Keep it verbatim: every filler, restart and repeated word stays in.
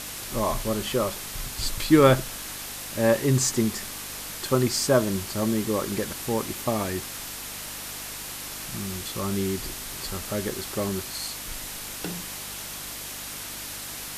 Oh, what a shot. It's pure uh, instinct. twenty-seven. So how many go I can get to forty-five? Mm, so I need... So if I get this brown, it's...